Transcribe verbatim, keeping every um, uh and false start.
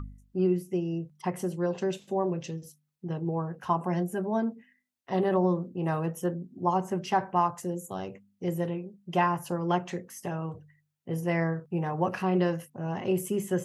use the Texas Realtors form, which is the more comprehensive one. And it'll, you know, it's a lots of check boxes like, is it a gas or electric stove? Is there, you know, what kind of uh, A C system